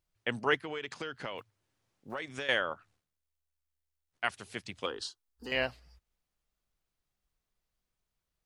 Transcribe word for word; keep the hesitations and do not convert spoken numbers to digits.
and breakaway to clear coat right there after fifty plays. Yeah.